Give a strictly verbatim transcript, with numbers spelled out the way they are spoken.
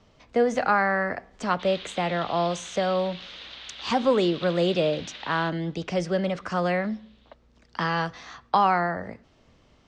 Those are topics that are all so heavily related um, because women of color uh, are